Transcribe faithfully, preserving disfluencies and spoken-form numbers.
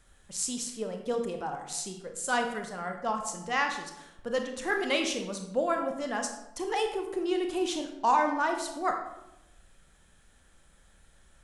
cease feeling guilty about our secret ciphers and our dots and dashes, but the determination was born within us to make of communication our life's work.